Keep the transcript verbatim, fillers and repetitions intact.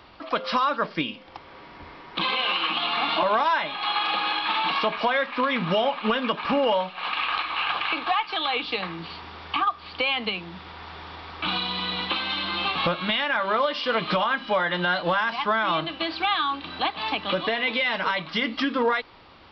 Photography. Alright. So player three won't win the pool. Congratulations. Outstanding. But man, I really should have gone for it in that last That's round. That's the end of this round. Let's take a but look. But then again, I did do the right